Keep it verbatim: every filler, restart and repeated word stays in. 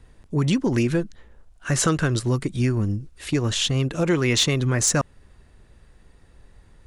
Would you believe it? I sometimes look at you and feel ashamed, utterly ashamed of myself.